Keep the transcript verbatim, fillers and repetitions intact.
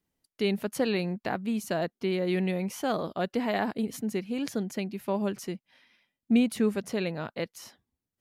det er en fortælling, der viser, at det er jo nuanceret, og det har jeg sådan set hele tiden tænkt i forhold til MeToo-fortællinger, at